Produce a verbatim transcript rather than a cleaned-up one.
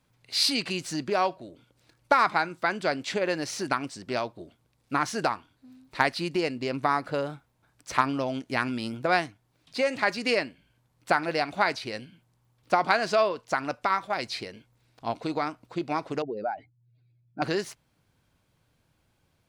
四支指标股，大盘反转确认的四档指标股，哪四档？台积电、联发科、长荣、阳明，对不对？今天台积电涨了两块钱，早盘的时候涨了八块钱，哦，开盘开盘开到尾摆，那可是